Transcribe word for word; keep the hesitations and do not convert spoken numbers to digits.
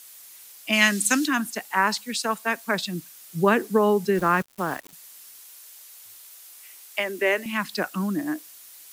And sometimes to ask yourself that question, what role did I play? And then have to own it